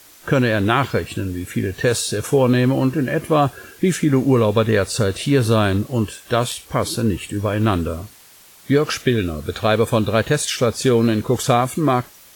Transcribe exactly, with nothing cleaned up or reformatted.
könne er nachrechnen, wie viele Tests er vornehme und in etwa, wie viele Urlauber derzeit hier seien, und das passe nicht übereinander. Jörg Spillner, Betreiber von drei Teststationen in Cuxhaven, mag